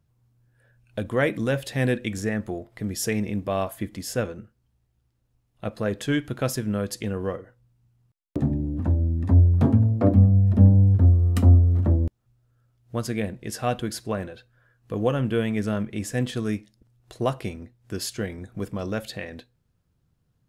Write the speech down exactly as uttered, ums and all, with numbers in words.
A great left-handed example can be seen in bar fifty-seven. I play two percussive notes in a row. Once again, it's hard to explain it, but what I'm doing is I'm essentially plucking the string with my left hand.